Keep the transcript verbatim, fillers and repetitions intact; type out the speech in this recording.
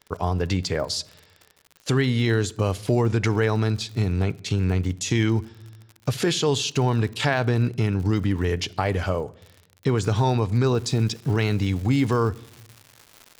on the details. Three years before the derailment, in nineteen ninety-two, officials stormed a cabin in Ruby Ridge, Idaho. It was the home of militant Randy Weaver,